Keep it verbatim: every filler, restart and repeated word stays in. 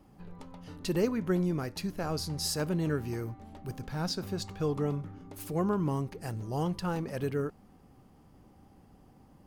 Today we bring you my two thousand seven interview with the pacifist pilgrim, former monk, and longtime editor